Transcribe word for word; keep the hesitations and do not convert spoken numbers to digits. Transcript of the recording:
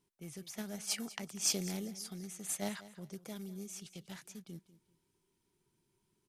Des observations additionnelles sont nécessaires pour déterminer s'il fait partie d'une